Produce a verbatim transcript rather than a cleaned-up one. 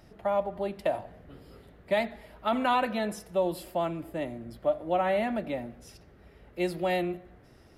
probably tell. Okay? I'm not against those fun things, but what I am against is when